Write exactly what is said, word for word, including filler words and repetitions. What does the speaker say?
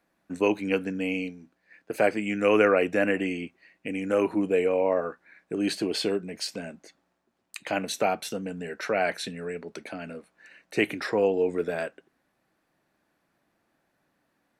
invoking of the name, the fact that you know their identity and you know who they are, at least to a certain extent, kind of stops them in their tracks, and you're able to kind of take control over that